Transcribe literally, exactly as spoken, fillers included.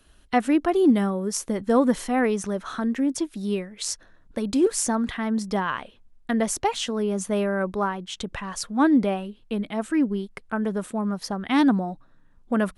Everybody knows that though the fairies live hundreds of years, they do sometimes die, and especially as they are obliged to pass one day in every week under the form of some animal, when of